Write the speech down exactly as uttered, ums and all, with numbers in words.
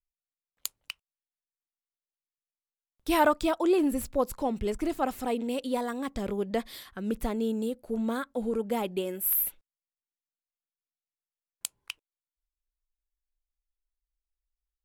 Kiharo kia Ulinzi Sports Complex kirifara Friday ya Lang'ata Road mitanini kuma Uhuru Gardens.